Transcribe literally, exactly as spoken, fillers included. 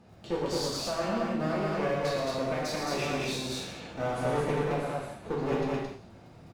Kills sign, no, but uh, the vaccinations uh, for everything could lead